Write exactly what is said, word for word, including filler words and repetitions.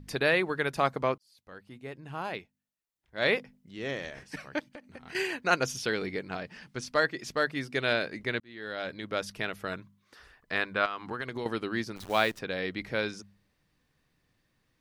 Today, we're going to talk about Sparky getting high, right? Yeah, Sparky getting high. Not necessarily getting high, but Sparky Sparky's going to gonna be your uh, new best Canna friend. And um, we're going to go over the reasons why today, because